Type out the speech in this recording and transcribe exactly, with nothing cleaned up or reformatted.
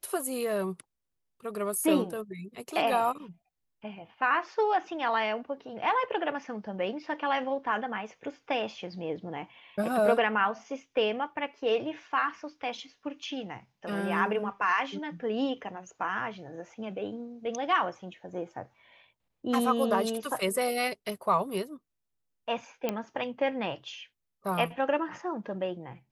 Tu fazia programação Sim, também. Ai, que é. legal. É, faço, assim, ela é um pouquinho. Ela é programação também, só que ela é voltada mais para os testes mesmo, né? É tu Aham. programar o sistema para que ele faça os testes por ti, né? Então ele abre Ah, uma página, clica nas páginas, assim, é bem, bem legal, assim, de fazer, sabe? a faculdade que E tu só- fez é, é qual mesmo? é sistemas para internet. É Tá. programação também, né?